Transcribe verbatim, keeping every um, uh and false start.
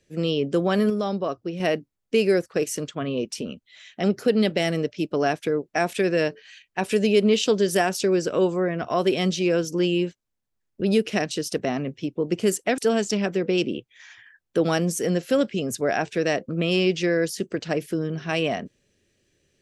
need. The one in Lombok, we had big earthquakes in twenty eighteen, and we couldn't abandon the people after after the after the initial disaster was over and all the N G Os leave. Well, you can't just abandon people because everyone still has to have their baby. The ones in the Philippines were after that major super typhoon Haiyan.